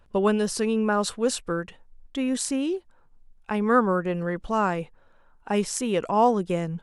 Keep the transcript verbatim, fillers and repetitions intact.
But when the Singing Mouse whispered, "Do you see?" I murmured in reply, "I see it all again."